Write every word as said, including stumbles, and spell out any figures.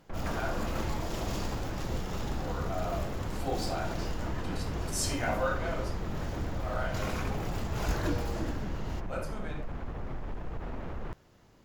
or uh, full size. Just see how far it goes. All right. Let's move in.